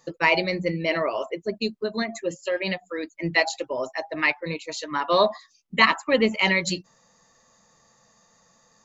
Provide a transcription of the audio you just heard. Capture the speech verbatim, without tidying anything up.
with vitamins and minerals. It's like the equivalent to a serving of fruits and vegetables at the micronutrition level. That's where this energy